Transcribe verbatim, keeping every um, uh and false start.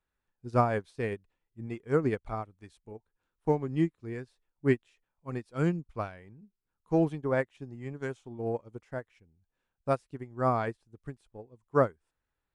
as I have said in the earlier part of this book, form a nucleus which, on its own plane, calls into action the universal law of attraction, thus giving rise to the principle of growth.